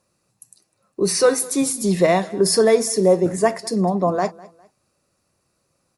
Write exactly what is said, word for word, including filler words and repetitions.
Au solstice d'hiver, le soleil se lève exactement dans l'axe horaire.